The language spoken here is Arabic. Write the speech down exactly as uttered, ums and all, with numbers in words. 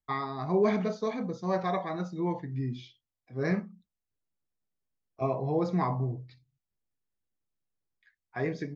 آه، هو واحد بس واحد بس هو هيتعرف على الناس اللي هو في الجيش، انت فاهم؟ اه، وهو اسمه عبود. هيمسك